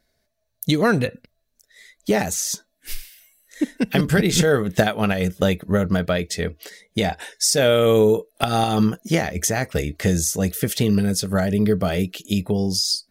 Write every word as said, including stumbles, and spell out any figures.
You earned it. Yes. I'm pretty sure with that one I like rode my bike too. Yeah. So, um, yeah, exactly. Because like fifteen minutes of riding your bike equals